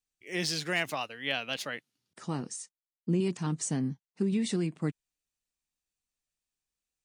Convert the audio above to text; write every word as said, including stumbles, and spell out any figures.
is his grandfather. Yeah, that's right. Close. Leah Thompson, who usually portrays